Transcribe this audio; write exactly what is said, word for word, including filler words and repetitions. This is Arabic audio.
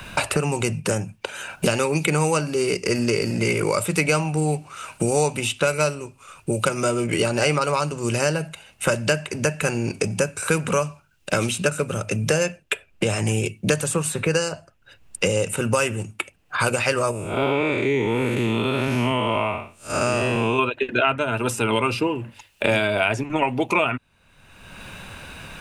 احترمه جدا. يعني ويمكن هو اللي اللي اللي وقفتي جنبه وهو بيشتغل، وكان ما بي- يعني اي معلومه عنده بيقولها لك، فاداك اداك كان اداك خبره، يعني مش اداك خبره، اداك يعني داتا سورس كده، آه، في البايبنج، حاجه حلوه قوي. هو ده كده قاعده، عشان بس ورانا شغل. آه عايزين نقعد بكره.